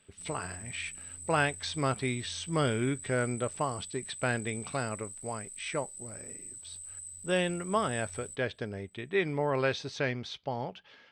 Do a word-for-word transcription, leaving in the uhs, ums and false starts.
flash, black smutty smoke and a fast expanding cloud of white shock waves. Then my effort detonated in more or less the same spot,